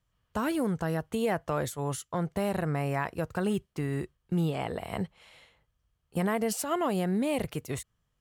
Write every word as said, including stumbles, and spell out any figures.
Tajunta ja tietoisuus on termejä, jotka liittyy mieleen. Ja näiden sanojen merkitys